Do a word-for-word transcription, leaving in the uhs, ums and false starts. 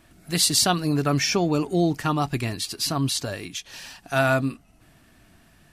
This is something that I'm sure we'll all come up against at some stage. Um,